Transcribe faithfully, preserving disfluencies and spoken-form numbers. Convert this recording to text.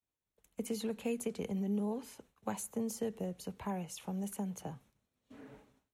It is located in the north-western suburbs of Paris from the centre.